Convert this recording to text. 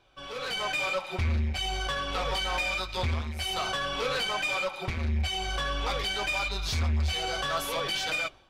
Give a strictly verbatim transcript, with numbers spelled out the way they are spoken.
Eu levo para comer, tava na onda, tô cansado. Eu levo para comer, aqui do lado do chão, cheira da sua bicha.